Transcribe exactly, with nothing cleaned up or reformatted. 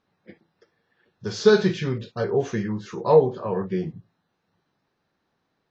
The certitude I offer you throughout our game.